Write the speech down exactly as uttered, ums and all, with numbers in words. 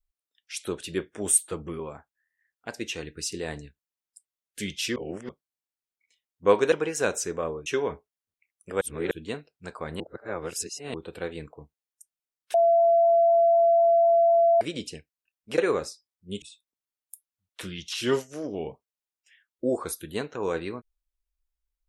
«Чтоб тебе пусто было», — отвечали поселяне. «Ты чего?» «Благодаря баризации, балуй. Чего?» — говорит мой студент, наклоняя какую-то травинку. «Видите? Говорю вас. Ничего». «Ты чего?» Ухо студента ловило